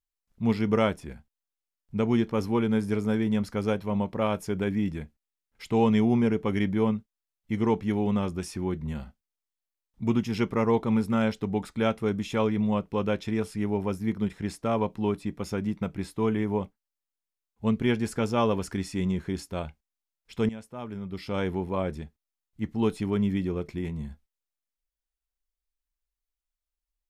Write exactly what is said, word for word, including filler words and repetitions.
Мужи-братья, да будет позволено с дерзновением сказать вам о праотце Давиде, что он и умер, и погребен, и гроб его у нас до сего дня. Будучи же пророком и зная, что Бог с клятвой обещал ему от плода чрес его воздвигнуть Христа во плоти и посадить на престоле его, он прежде сказал о воскресении Христа, что не оставлена душа его в аде, и плоть его не видела тления.